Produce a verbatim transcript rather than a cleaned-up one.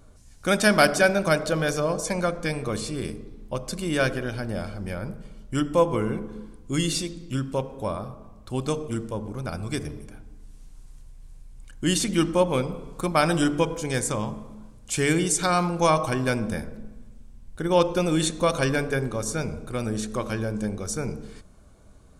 그런 잘 맞지 않는 관점에서 생각된 것이 어떻게 이야기를 하냐 하면 율법을 의식율법과 도덕율법으로 나누게 됩니다. 의식율법은 그 많은 율법 중에서 죄의 사함과 관련된, 그리고 어떤 의식과 관련된 것은, 그런 의식과 관련된 것은